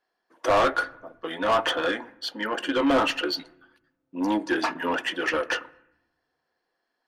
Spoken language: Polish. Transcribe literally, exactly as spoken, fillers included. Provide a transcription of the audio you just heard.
Tak, albo inaczej, z miłości do mężczyzn, nigdy z miłości do rzeczy.